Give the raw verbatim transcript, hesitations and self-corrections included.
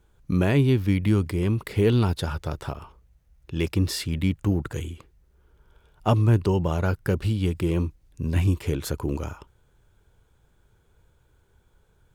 میں یہ video game کھیلنا چاہتا تھا لیکن سی ڈی ٹوٹ گئی۔ اب میں دوبارہ کبھی یہ گیم نہیں کھیل سکوں گا۔